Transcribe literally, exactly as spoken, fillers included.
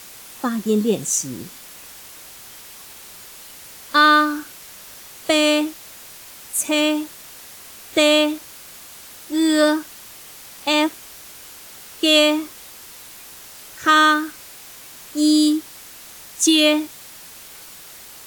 发音练习。啊、呗、切、得、呃、f、ge、哈、一、接。